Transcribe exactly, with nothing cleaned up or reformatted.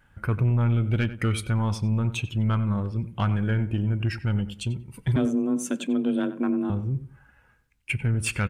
Kadınlarla direkt göz temasından çekinmem lazım. Annelerin diline düşmemek için en azından saçımı düzeltmem lazım. Küpemi çıkart.